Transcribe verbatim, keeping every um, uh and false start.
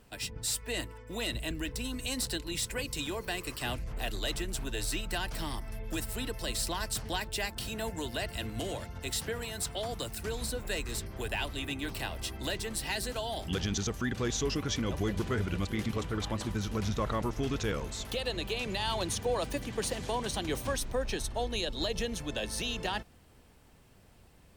Spin, win, and redeem instantly straight to your bank account at legends with a z dot com. With free-to-play slots, blackjack, keno, roulette, and more, experience all the thrills of Vegas without leaving your couch. Legends has it all. Legends is a free-to-play social casino. Void where prohibited. Must be eighteen plus. Play responsibly. Visit legends dot com for full details. Get in the game now and score a fifty percent bonus on your first purchase only at legends with a z dot com.